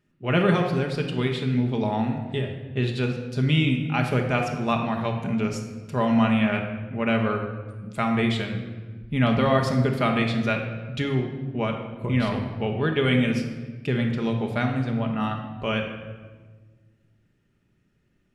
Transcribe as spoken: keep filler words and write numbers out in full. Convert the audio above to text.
Whatever helps their situation move along yeah. is just, to me, I feel like that's a lot more help than just throwing money at whatever foundation. You know, there are some good foundations that do what, course, you know, yeah. what we're doing is giving to local families and whatnot, but